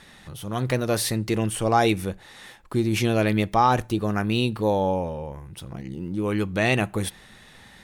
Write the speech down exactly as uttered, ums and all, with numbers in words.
Sono anche andato a sentire un suo live qui vicino dalle mie parti con un amico, insomma gli voglio bene a questo.